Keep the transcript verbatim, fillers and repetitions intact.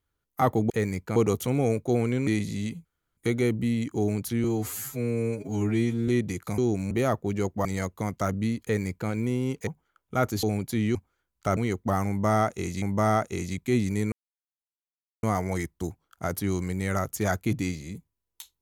A kò gbọ́dọ̀ ẹnìkan gbọ́dọ̀ túmọ̀ ohunkóhun nínú èyí gẹ́gẹ́ bí ohun tí ó fún orílẹ̀-èdè kan yóò mú bí àkójọpọ̀ ènìyàn kan tàbí ẹnìkan ní ẹ̀tọ́ láti ṣe ohun tí yóò tàbí mú ìparun bá èyíkéyìí nínú àwọn ètò àti òmìnira tí a kéde yìí.